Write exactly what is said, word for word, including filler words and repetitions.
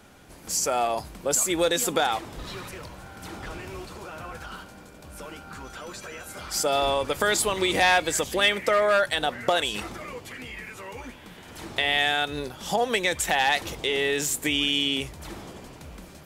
So let's see what it's about. So the first one we have is a flamethrower and a bunny. And homing attack is the